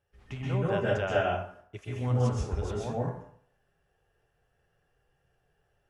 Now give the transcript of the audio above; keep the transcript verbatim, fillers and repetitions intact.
Do you know, Do you know that, that uh, if you, if you want to support us more,